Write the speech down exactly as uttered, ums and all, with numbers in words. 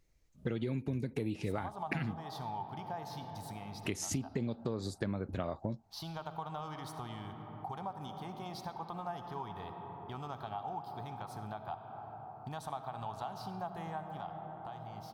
Pero llegó un punto en que dije, va, que sí tengo todos esos temas de trabajo.